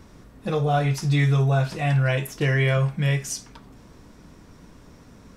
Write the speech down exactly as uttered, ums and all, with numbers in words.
It'll allow you to do the left and right stereo mix.